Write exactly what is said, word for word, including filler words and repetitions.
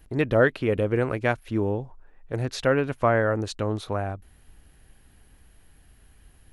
In the dark, he had evidently got fuel and had started a fire on the stone slab.